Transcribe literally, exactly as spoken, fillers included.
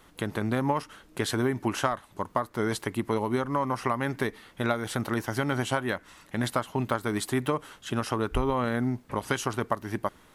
que entendemos que se debe impulsar por parte de este equipo de gobierno, no solamente en la descentralización necesaria en estas juntas de distrito, sino sobre todo en procesos de participación